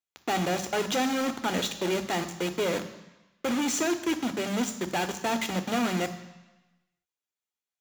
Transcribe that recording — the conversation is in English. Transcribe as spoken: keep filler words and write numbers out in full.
Offenders are generally punished for the offense they do, but we so frequently miss the satisfaction of knowing that